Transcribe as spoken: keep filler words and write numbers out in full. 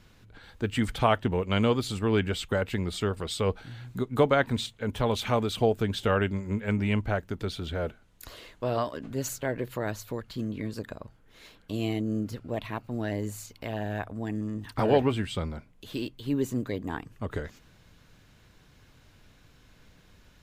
that you've talked about, and I know this is really just scratching the surface. So mm-hmm. go, go back and, and tell us how this whole thing started and, and the impact that this has had. Well, this started for us fourteen years ago. And what happened was uh, when... How our, old was your son then? He, he was in grade nine. Okay.